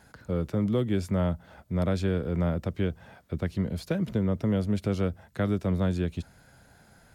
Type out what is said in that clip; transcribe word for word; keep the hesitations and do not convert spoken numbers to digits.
Ten blog jest na, na razie na etapie takim wstępnym, natomiast myślę, że każdy tam znajdzie jakieś